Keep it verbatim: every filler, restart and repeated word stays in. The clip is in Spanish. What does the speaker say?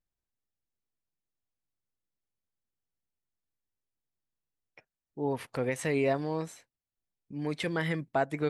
Uf, creo que seríamos mucho más empáticos